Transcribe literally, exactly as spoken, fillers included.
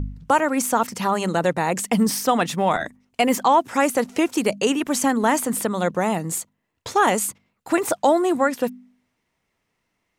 buttery soft Italian leather bags, and so much more. And is all priced at fifty to eighty percent less than similar brands. Plus, Quince only works with